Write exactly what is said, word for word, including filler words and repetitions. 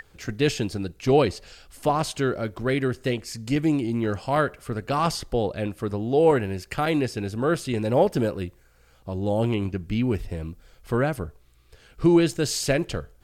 traditions and the joys. Foster a greater thanksgiving in your heart for the gospel and for the Lord and his kindness and his mercy, and then ultimately a longing to be with him forever. Who is the center